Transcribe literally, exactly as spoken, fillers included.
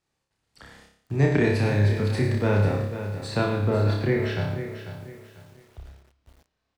Nepriecājies par citu bēdām, savas bēdas priekšā.